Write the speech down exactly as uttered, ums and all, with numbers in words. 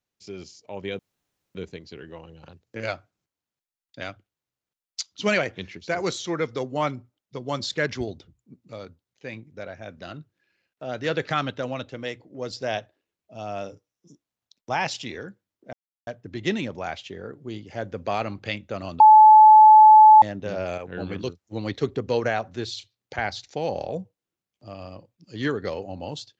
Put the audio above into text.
versus all the other things that are going on. Yeah. Yeah. So anyway, that was sort of the one, the one scheduled uh, thing that I had done. Uh, the other comment I wanted to make was that uh, last year, at the beginning of last year, we had the bottom paint done on the, and uh, yeah, when we looked, when we took the boat out this past fall, uh, a year ago almost,